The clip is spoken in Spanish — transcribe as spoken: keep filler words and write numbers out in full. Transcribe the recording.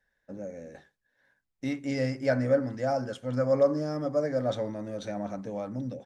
O sea que- Y, y- y a nivel mundial, después de Bolonia, me parece que es la segunda universidad más antigua del mundo.